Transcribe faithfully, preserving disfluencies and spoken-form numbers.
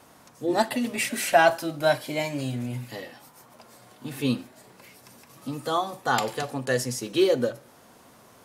Não é aquele bicho chato daquele anime. É. Enfim. Então, tá. O que acontece em seguida